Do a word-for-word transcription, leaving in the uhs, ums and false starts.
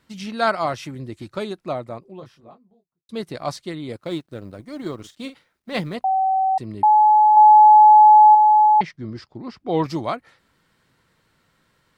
Siciller arşivindeki kayıtlardan ulaşılan bu kısmeti askeriye kayıtlarında görüyoruz ki Mehmet isimli beş gümüş kuruş borcu var.